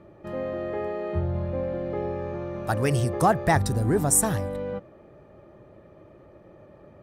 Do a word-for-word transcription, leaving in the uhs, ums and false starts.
But when he got back to the riverside,